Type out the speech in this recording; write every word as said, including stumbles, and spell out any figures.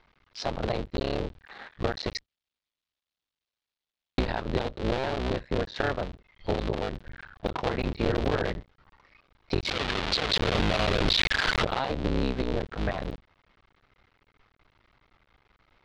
Psalm nineteen, verse six. You have dealt well with your servant, O Lord, according to your word. Teach me judgment and knowledge, for I believe in your command.